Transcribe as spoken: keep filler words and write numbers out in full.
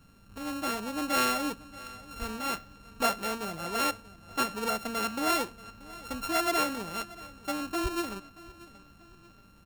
มันเดินนี่มันเดินฉันน่ะบอกนายหนูนะว่าฝากดูแลสโนว์ด้วยฉันเชื่อว่าเราหนูจะเป็นผู้หญิง